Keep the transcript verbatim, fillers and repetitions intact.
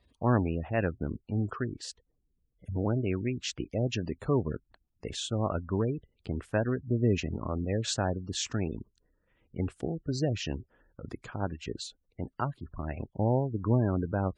army ahead of them increased, and when they reached the edge of the covert, they saw a great Confederate division on their side of the stream, in full possession of the cottages and occupying all the ground about